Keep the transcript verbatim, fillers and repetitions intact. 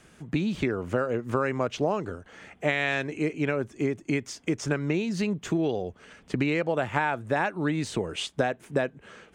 be here very, very much longer. And it, you know, it, it, it's it's an amazing tool to be able to have that resource, that that